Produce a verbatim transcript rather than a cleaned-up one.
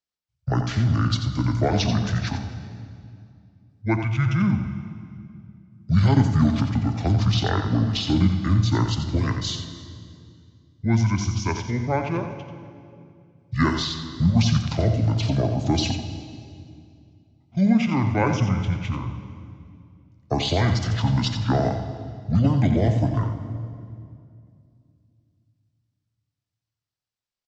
My teammates and an advisory teacher. What did you do? We had a field trip to the countryside where we studied insects and plants. Was it a successful project? Yes, we received compliments from our professor. Who was your advisory teacher? Our science teacher, Mister John. We learned a lot from him.